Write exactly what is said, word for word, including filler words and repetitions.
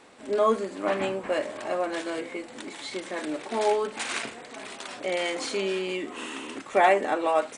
Nose is running, but I want to know if, it, if she's having a cold. And she cried a lot